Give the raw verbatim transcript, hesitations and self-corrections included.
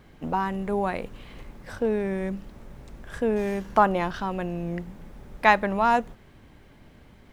บ้านด้วยคือคือตอนนี้ค่ะมันกลายเป็นว่า